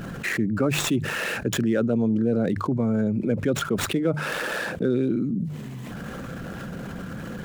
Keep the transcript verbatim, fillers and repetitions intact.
gości, czyli Adama Millera i Kubę Piotrkowskiego.